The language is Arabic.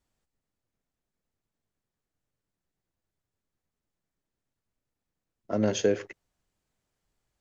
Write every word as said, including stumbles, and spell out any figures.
انا شايف